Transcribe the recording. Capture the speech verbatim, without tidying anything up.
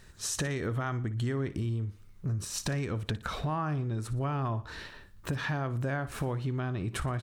state of ambiguity and state of decline as well, to have therefore humanity try